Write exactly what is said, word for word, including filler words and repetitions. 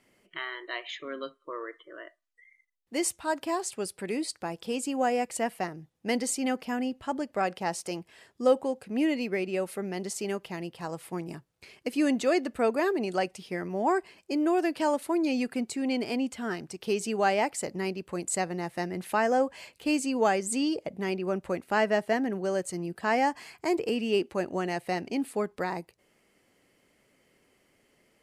and I sure look forward to it. This podcast was produced by K Z Y X F M, Mendocino County Public Broadcasting, local community radio for Mendocino County, California. If you enjoyed the program and you'd like to hear more, in Northern California you can tune in anytime to K Z Y X at ninety point seven F M in Philo, K Z Y Z at ninety-one point five F M in Willits and Ukiah, and eighty-eight point one F M in Fort Bragg.